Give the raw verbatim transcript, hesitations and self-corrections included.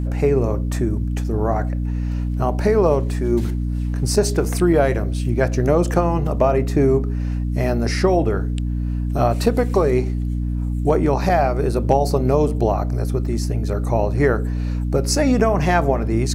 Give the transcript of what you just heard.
payload tube to the rocket. Now, a payload tube consists of three items. You got your nose cone, a body tube, and the shoulder. Uh, typically, what you'll have is a balsa nose block, and that's what these things are called here. But say you don't have one of these,